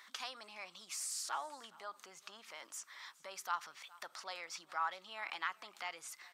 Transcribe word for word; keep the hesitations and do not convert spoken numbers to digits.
He came in here and he solely built this defense based off of the players he brought in here, and I think that is